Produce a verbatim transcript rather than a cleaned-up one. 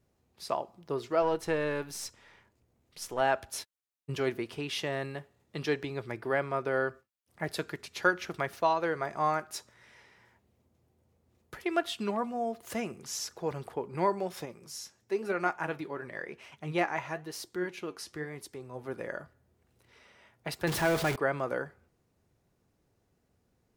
saw those relatives, slept, enjoyed vacation, enjoyed being with my grandmother. I took her to church with my father and my aunt. Pretty much normal things, quote unquote, normal things. Things that are not out of the ordinary. And yet I had this spiritual experience being over there. I spent time with my grandmother.